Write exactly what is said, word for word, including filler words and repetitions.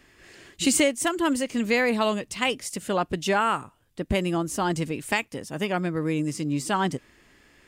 She said sometimes it can vary how long it takes to fill up a jar, depending on scientific factors. I think I remember reading this in New Scientist.